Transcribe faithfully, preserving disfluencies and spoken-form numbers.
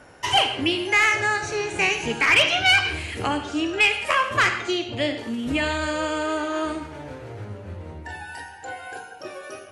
みんなの視線独り占め、お姫様気分よ。